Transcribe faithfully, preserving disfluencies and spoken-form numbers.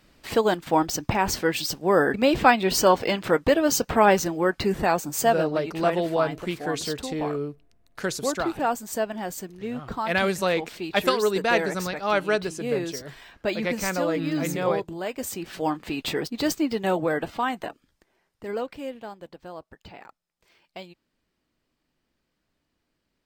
fill-in forms in past versions of Word, you may find yourself in for a bit of a surprise in Word two thousand seven. The, like, level one precursor to Curse of Strahd. Word two thousand seven has some new yeah. content and I was like, features I felt really bad because I'm like, oh, I've read this adventure. Use, but like, you can still like, use the old it. legacy form features. You just need to know where to find them. They're located on the Developer tab. And you